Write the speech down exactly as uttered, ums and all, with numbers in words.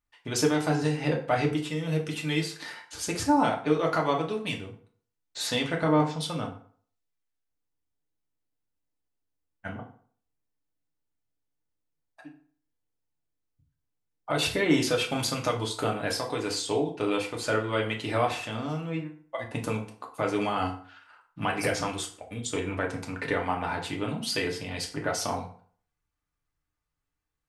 E você vai fazer, re- vai repetindo, repetindo isso. Só sei que, sei lá, eu acabava dormindo. Sempre acabava funcionando. É, mano. Acho que é isso. Acho que como você não tá buscando, é só coisas soltas, eu acho que o cérebro vai meio que relaxando e vai tentando fazer uma, uma ligação dos pontos, ou ele não vai tentando criar uma narrativa. Eu não sei, assim, a explicação.